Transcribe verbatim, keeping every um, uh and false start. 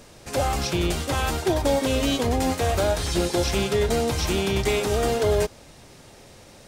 わしはここにいるから少しでもしてよ。